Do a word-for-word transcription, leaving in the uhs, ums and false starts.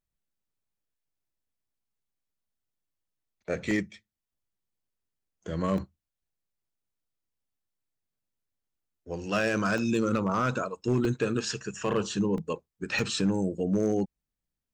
اكيد. تمام. والله يا معلم انا معاك على طول. انت نفسك تتفرج شنو بالضبط؟ بتحب شنو؟ غموض؟